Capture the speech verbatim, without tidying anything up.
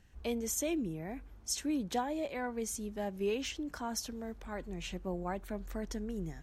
In the same year, Sri Jaya Air received Aviation Customer Partnership Award from Fertamina.